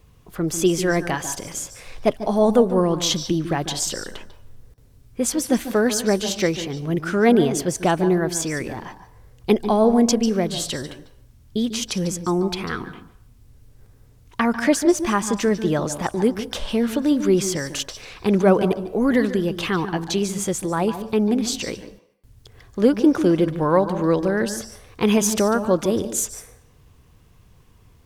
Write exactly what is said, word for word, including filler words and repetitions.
from Caesar Augustus that all the world should be registered. This was the first registration when Quirinius was governor of Syria, and all went to be registered, each to his own town. Our Christmas passage reveals that Luke carefully researched and wrote an orderly account of Jesus' life and ministry. Luke included world rulers and historical dates,